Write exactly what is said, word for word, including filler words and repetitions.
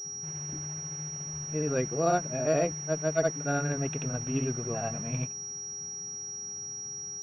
He's like, what the heck? That's like making a video go at me.